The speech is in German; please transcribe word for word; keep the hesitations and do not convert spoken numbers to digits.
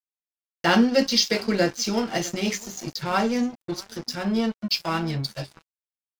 Dann wird die Spekulation als nächstes Italien, Großbritannien und Spanien treffen.